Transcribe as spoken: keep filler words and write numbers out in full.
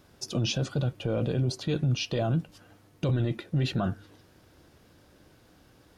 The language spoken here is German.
und Chefredakteur der Illustrierten Stern, Dominik Wichmann.